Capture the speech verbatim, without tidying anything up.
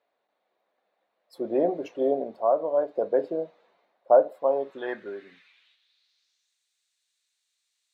Zudem bestehen im Talbereich der Bäche kalkfreie Kleeböden.